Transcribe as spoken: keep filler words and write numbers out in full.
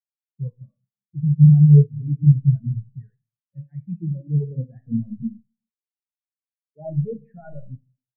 forefront. Because the guy knows way too much about music theory. And I think there's a little bit of that going on here. Well, I did try to